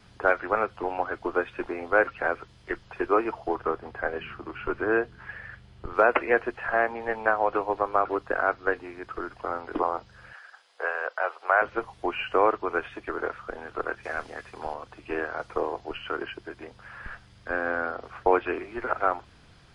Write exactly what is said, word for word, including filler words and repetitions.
تقریبا از دو ماه گذشته به این ور که از ابتدای خرداد این تنش شروع شده، وضعیت تامین نهادها و مواد اولیه تولید کنندگان از مرز هشدار گذشته که به دستگاه نظارتی امنیتی ما دیگه حتی هشدارش دادیم. فاجعه‌ای رقم